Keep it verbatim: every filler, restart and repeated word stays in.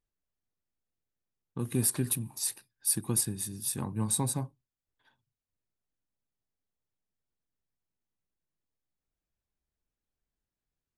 Ok, Scale, tu me- c'est quoi? C'est c'est c'est ambiançant ça?